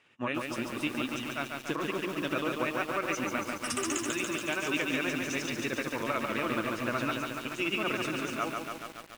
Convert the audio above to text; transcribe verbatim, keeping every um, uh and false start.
Morelos, sí, sí, sí, sí. Se produce con temperaturas cuarenta, cuarenta y cinco grados. La divisa mexicana se ubica en niveles de sesenta y siete pesos por dólar, la mayoría de las internacionales. Sí, sí, una precisión de